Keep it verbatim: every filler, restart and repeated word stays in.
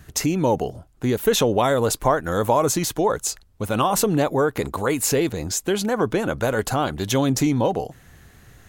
T-Mobile, the official wireless partner of Odyssey Sports. With an awesome network and great savings, there's never been a better time to join T-Mobile.